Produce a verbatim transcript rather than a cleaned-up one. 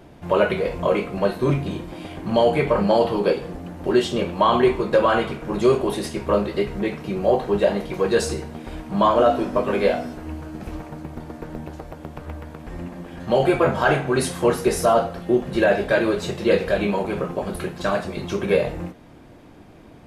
पलट गए और एक मजदूर की मौके पर मौत हो गई। पुलिस ने मामले को दबाने की पुरजोर कोशिश की, परंतु एक व्यक्ति की मौत हो जाने की वजह से मामला तो पकड़ गया। मौके पर भारी पुलिस फोर्स के साथ उप जिलाधिकारी और क्षेत्रीय अधिकारी मौके पर पहुंचकर जांच में जुट गए।